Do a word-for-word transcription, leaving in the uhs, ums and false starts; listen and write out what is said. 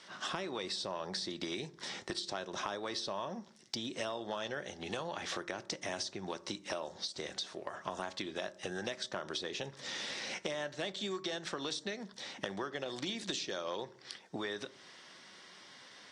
Highway Song C D that's titled Highway Song, D L Weiner, and you know, I forgot to ask him what the L stands for. I'll have to do that in the next conversation. And thank you again for listening, and we're going to leave the show with